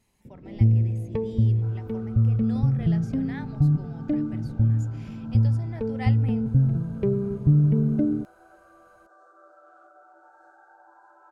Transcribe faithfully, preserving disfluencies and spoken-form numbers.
la forma en la que decidimos, la forma en que nos relacionamos con otras personas. Entonces, naturalmente,